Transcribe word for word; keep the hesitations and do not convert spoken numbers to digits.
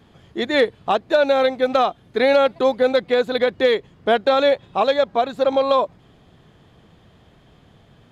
ఇది హత్యా నేరం కింద త్రీ నాట్ టూ కింద కేసులు కట్టి పెట్టాలి. అలాగే పరిశ్రమల్లో